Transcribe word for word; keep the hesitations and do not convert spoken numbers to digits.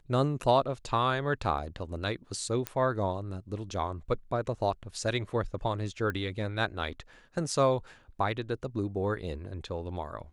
None thought of time or tide till the night was so far gone that Little John, put by the thought of setting forth upon his journey again that night, and so bided at the Blue Boar Inn until the morrow.